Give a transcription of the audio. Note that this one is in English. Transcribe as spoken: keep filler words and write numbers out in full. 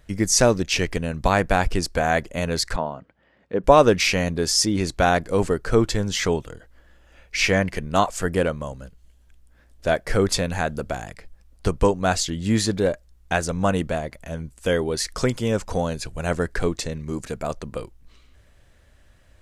he could sell the chicken and buy back his bag and his con. It bothered Shan to see his bag over Khotin's shoulder. Shan could not forget a moment that Khotin had the bag. The boatmaster used it as a money bag, and there was clinking of coins whenever Khotin moved about the boat.